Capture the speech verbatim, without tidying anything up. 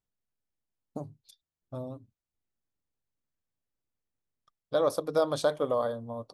آه. لا الواتساب ده مشاكله لو هيموت